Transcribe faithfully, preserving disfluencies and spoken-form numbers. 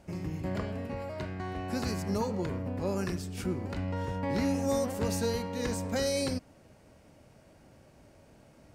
'cause it's noble, oh, and it's true. You won't forsake this pain.